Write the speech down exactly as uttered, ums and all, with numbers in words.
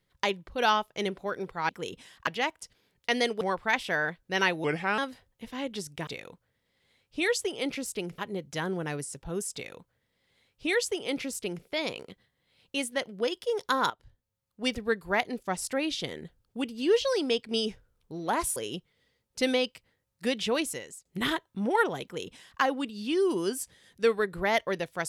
I'd put off an important project and then with more pressure than I would have if I had just got to. Here's the interesting thing, gotten it done when I was supposed to. Here's the interesting thing, is that waking up with regret and frustration would usually make me less likely to make good choices, not more likely. I would use the regret or the frustration